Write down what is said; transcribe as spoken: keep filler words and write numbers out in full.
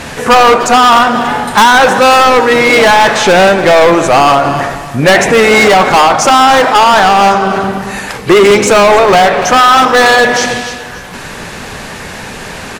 Proton as the reaction goes on. Next the alkoxide ion, being so electron rich,